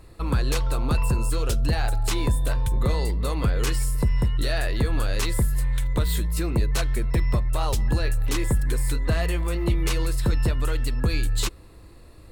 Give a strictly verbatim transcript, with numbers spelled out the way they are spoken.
Самолетом, а цензура для артиста. Gold on my wrist, я юморист. Пошутил не так, и ты попал в блэк-лист. Государева не милость, хоть я вроде бы и чист.